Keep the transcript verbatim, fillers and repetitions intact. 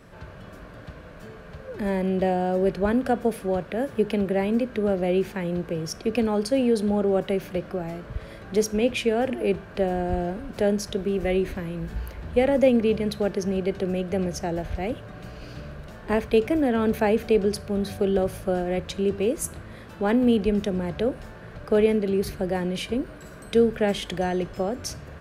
And uh, with one cup of water, you can grind it to a very fine paste. You can also use more water if required. Just make sure it uh, turns to be very fine. Here are the ingredients what is needed to make the masala fry. I have taken around five tablespoons full of uh, red chili paste, one medium tomato, coriander leaves for garnishing, two crushed garlic pods,